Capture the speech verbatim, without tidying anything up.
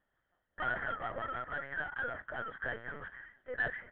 para salvaguardar la vida a los casos caídos en accidentes.